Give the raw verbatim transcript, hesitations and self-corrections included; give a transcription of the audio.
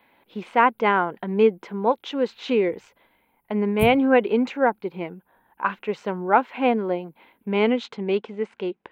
He sat down amid tumultuous cheers, and the man who had interrupted him, after some rough handling, managed to make his escape.